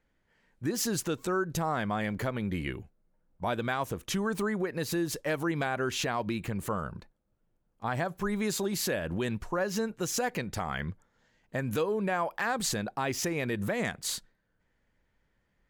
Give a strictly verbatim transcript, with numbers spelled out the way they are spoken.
This is the third time I am coming to you. By the mouth of two or three witnesses, every matter shall be confirmed. I have previously said, when present the second time, and though now absent, I say in advance,